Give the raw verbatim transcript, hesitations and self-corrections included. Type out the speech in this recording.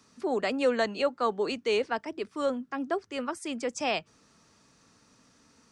Phủ đã nhiều lần yêu cầu Bộ Y tế và các địa phương tăng tốc tiêm vaccine cho trẻ.